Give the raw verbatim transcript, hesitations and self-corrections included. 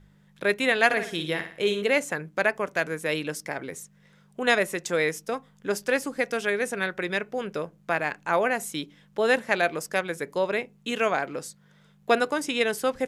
Retiran la rejilla e ingresan para cortar desde ahí los cables. Una vez hecho esto, los tres sujetos regresan al primer punto para, ahora sí, poder jalar los cables de cobre y robarlos. Cuando consiguieron su objetivo,